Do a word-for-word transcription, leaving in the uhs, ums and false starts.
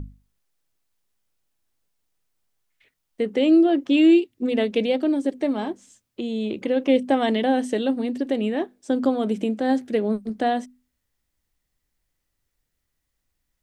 Te tengo aquí, mira, quería conocerte más y creo que esta manera de hacerlo es muy entretenida. Son como distintas preguntas.